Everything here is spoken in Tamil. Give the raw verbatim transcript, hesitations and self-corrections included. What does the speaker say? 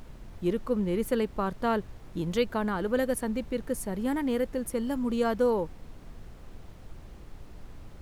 இருக்கும் நெரிசலைப் பார்த்தால் இன்றைக்கான அலுவலக சந்திப்பிற்கு சரியான நேரத்தில் செல்ல முடியாதோ?